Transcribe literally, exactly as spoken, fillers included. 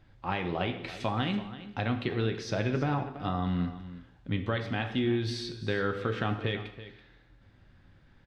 I like fine. I don't get really excited about. Um, I mean, Bryce Matthews, their first round pick,